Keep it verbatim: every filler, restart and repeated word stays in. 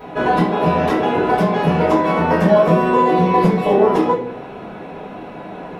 One, four.